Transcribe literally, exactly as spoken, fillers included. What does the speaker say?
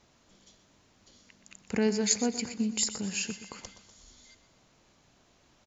произошла техническая ошибка